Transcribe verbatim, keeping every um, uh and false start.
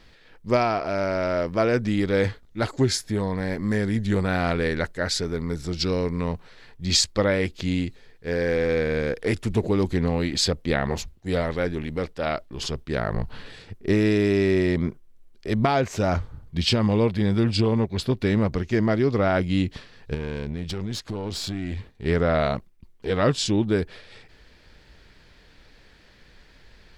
va, uh, vale a dire la questione meridionale, la cassa del mezzogiorno, gli sprechi eh, e tutto quello che noi sappiamo. Qui a Radio Libertà lo sappiamo. E, e balza, diciamo, all'ordine del giorno questo tema perché Mario Draghi eh, nei giorni scorsi era, era al sud e